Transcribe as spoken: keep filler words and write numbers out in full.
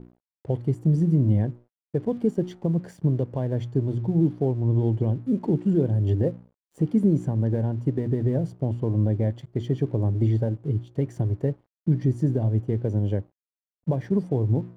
Podcast'imizi dinleyen ve podcast açıklama kısmında paylaştığımız Google formunu dolduran ilk otuz öğrencide sekiz Nisan'da Garanti B B V A sponsorluğunda gerçekleşecek olan Digital Age Tech Summit'e ücretsiz davetiye kazanacak. Başvuru formu